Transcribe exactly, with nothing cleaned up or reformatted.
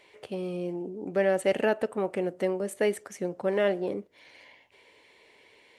Que, bueno, hace rato como que no tengo esta discusión con alguien.